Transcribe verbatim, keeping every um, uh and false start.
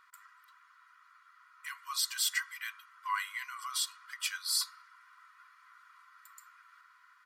It was distributed by Universal Pictures.